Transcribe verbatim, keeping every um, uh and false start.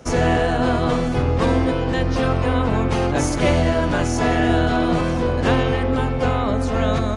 Moment that you're gone, I scare myself.